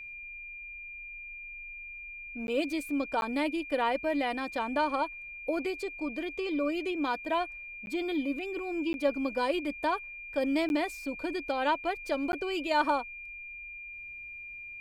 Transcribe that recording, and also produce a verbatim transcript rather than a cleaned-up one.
में जिस मकानै गी कराए पर लैना चांह्दा हा, ओह्दे च कुदरती लोई दी मात्तरा जिन लिविंग रूम गी जगमगाई दित्ता, कन्नै में सुखद तौरा पर चंभत होई गेआ हा।